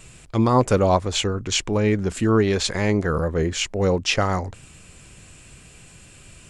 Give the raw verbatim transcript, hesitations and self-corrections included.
A mounted officer displayed the furious anger of a spoiled child.